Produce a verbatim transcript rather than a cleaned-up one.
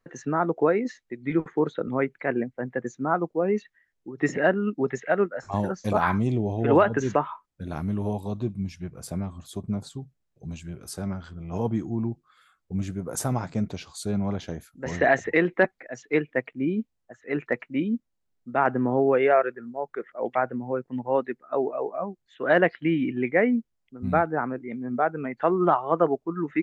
تسمع له كويس، تدي له فرصة ان هو يتكلم، فانت تسمع له كويس وتسأل وتسأله ما الأسئلة هو الصح العميل في وهو الوقت غاضب، الصح. العميل وهو غاضب مش بيبقى سامع غير صوت نفسه، ومش بيبقى سامع غير اللي هو بيقوله، ومش بيبقى سامعك انت شخصيا ولا شايفك، هو بس بيبقى. أسئلتك أسئلتك ليه أسئلتك ليه بعد ما هو يعرض الموقف، او بعد ما هو يكون غاضب، او او او سؤالك ليه اللي جاي من مم. بعد عمل من بعد ما يطلع غضبه كله فيك